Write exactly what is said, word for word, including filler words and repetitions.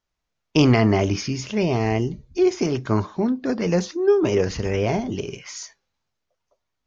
En análisis real es el conjunto de los números reales.